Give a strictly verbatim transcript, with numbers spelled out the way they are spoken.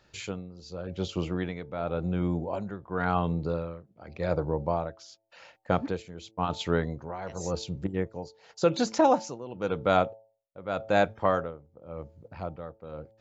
I just was reading about a new underground, uh, I gather, robotics competition you're sponsoring, driverless yes. vehicles. So just tell us a little bit about about that part of, of how DARPA